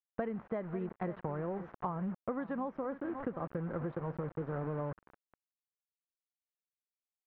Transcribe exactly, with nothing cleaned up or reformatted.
but instead read editorials on original sources, because often original sources are a little